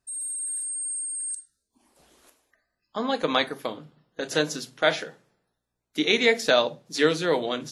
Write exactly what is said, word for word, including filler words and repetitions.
Unlike a microphone that senses pressure, the A D X L zero zero one